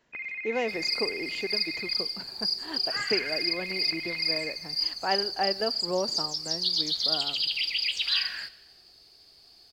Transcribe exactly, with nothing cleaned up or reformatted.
Even if it's cooked, it shouldn't be too cooked. Like steak, right? You want it medium rare, that kind. But I, I love raw salmon with um,